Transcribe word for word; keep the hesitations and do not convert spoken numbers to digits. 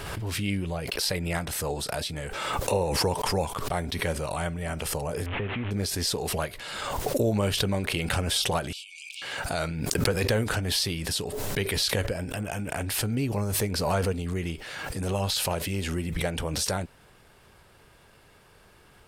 people view, like, say, Neanderthals as, you know, oh, rock, rock, bang together, I am Neanderthal. Like, they view them as this sort of, like, almost a monkey and kind of slightly Um, but they don't kind of see the sort of bigger scope. And, and, and, and for me, one of the things that I've only really, in the last five years, really began to understand